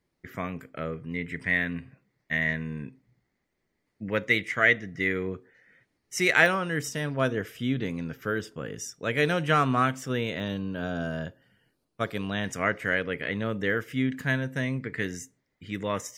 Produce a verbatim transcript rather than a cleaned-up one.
Funk of New Japan and what they tried to do. See, I don't understand why they're feuding in the first place. Like, I know Jon Moxley and uh, fucking Lance Archer. I, like, I know their feud kind of thing because he lost